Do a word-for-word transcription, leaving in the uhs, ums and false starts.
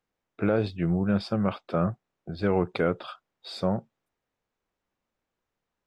Place du Moulin Saint-Martin, zéro quatre, cent